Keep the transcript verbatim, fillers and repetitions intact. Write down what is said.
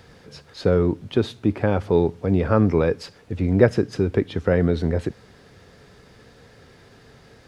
So just be careful when you handle it. If you can get it to the picture framers and get it